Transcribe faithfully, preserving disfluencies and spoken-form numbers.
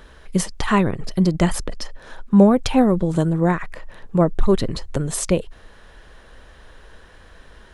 is a tyrant and a despot, more terrible than the rack, more potent than the stake.